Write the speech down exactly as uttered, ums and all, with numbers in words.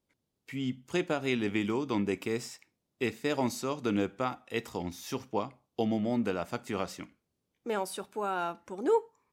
puis préparer le vélo dans des caisses et faire en sorte de ne pas être en surpoids au moment de la facturation. Mais en surpoids pour nous ?